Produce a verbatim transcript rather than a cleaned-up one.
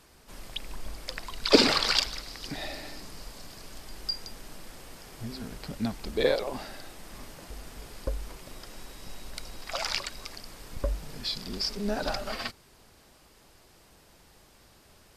He's really putting up the battle. They should use the net on him.